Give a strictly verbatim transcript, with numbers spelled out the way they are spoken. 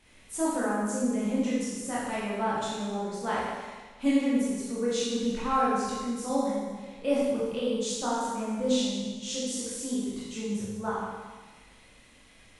Self-renouncing the hindrances set by your love to your lover's life, hindrances for which you would be powerless to console him, if with age thoughts of ambition should succeed to dreams of love.